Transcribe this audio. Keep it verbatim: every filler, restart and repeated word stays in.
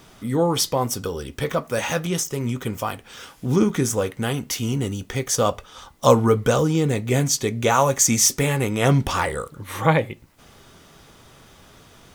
your responsibility. Pick up the heaviest thing you can find. Luke is like nineteen and he picks up a rebellion against a galaxy-spanning empire. Right.